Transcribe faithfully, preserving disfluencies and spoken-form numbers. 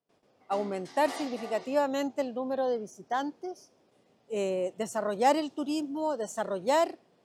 aumentar significativamente el número de visitantes, eh, desarrollar el turismo, desarrollar